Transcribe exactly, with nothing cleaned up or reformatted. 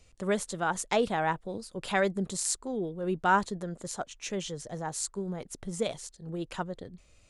The rest of us ate our apples or carried them to school, where we bartered them for such treasures as our schoolmates possessed and we coveted.